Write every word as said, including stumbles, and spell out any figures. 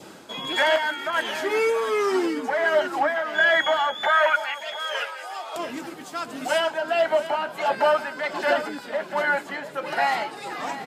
They are not cheap. Where, where Labour opposes, where the Labour Party opposes evictions if we refuse to pay.